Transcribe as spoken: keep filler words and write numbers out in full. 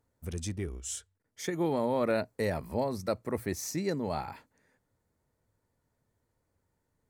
Palavra de Deus. Chegou a hora, é a voz da profecia no ar.